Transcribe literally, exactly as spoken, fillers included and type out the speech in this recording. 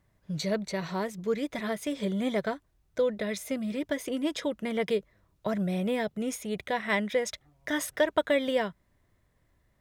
जब जहाज बुरी तरह से हिलने लगा तो डर से मेरे पसीने छूटने लगे और मैंने अपनी सीट का हैंड रेस्ट कसकर पकड़ लिया।